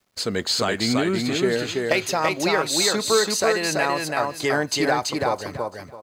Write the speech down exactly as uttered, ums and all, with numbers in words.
Some exciting, Some exciting news, news to share. To share. Hey, Tom, hey, Tom we are we super, super excited, excited to announce our Guaranteed Opera program. program.